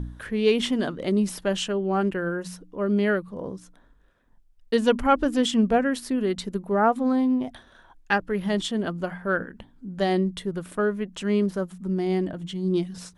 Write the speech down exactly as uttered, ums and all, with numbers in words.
creation of any special wonders or miracles, is a proposition better suited to the groveling apprehension of the herd than to the fervid dreams of the man of genius.